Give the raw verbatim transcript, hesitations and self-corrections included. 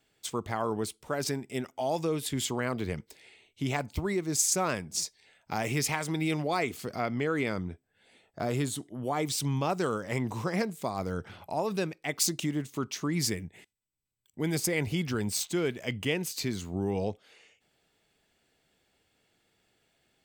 for power was present in all those who surrounded him. He had three of his sons, uh, his Hasmonean wife, uh, Miriam, uh, his wife's mother and grandfather, all of them executed for treason. When the Sanhedrin stood against his rule,